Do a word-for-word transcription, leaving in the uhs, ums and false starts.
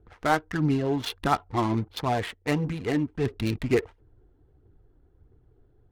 factormeals dot com slash N B N fifty to get